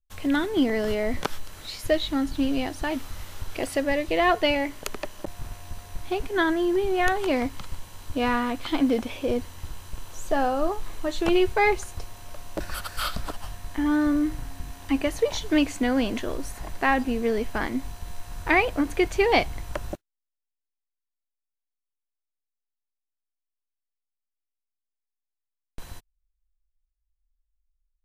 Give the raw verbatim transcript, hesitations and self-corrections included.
Kanani earlier. She said she wants to meet me outside. Guess I better get out there. Hey Kanani, you made me out here. Yeah, I kinda did. So, what should we do first? Um, I guess we should make snow angels. That would be really fun. Alright, let's get to it.